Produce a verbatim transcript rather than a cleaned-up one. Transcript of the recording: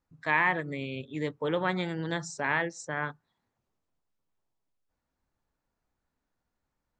carne y después lo bañan en una salsa.